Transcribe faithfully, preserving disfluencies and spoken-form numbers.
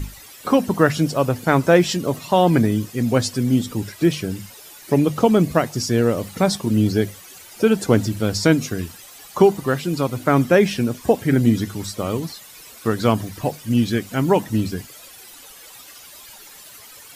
Chord progressions are the foundation of harmony in Western musical tradition, from the common practice era of classical music to the twenty-first century. Chord progressions are the foundation of popular musical styles, for example pop music and rock music.